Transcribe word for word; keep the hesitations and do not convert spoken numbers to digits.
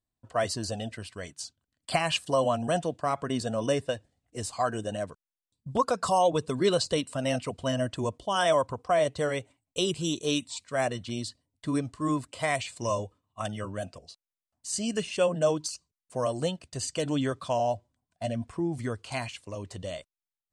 prices and interest rates. Cash flow on rental properties in Olathe is harder than ever. Book a call with the Real Estate Financial Planner to apply our proprietary eighty-eight strategies to improve cash flow on your rentals. See the show notes for a link to schedule your call and improve your cash flow today.